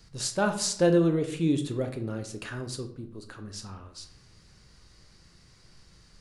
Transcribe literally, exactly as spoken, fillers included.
The staff steadily refused to recognise the Council of People's Commissars.